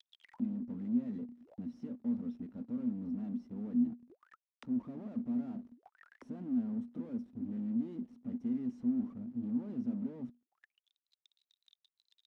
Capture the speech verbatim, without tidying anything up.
повлияли на все отрасли, которые мы знаем сегодня. Слуховой аппарат – ценное устройство для людей с потерей слуха. Его изобрел